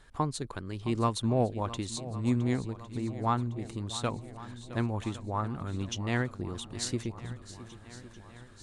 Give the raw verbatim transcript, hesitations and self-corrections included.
Consequently, he loves more what is numerically one with himself than what is one only generically or specifically.